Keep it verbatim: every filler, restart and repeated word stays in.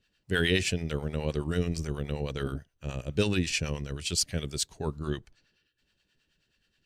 variation. There were no other runes. There were no other uh, abilities shown. There was just kind of this core group.